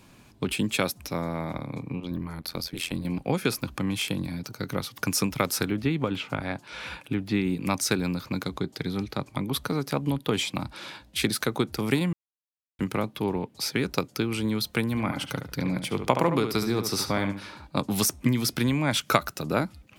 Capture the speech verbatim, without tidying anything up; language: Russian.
очень часто занимаются освещением офисных помещений. Это как раз вот концентрация людей большая, людей, нацеленных на какой-то результат. Могу сказать одно точно. Через какое-то время температуру света ты уже не воспринимаешь как-то иначе. Вот попробуй это сделать со своим... Не воспринимаешь как-то, да?